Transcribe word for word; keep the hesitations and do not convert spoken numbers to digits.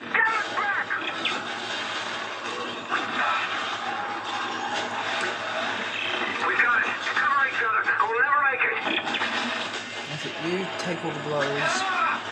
You take all the blows.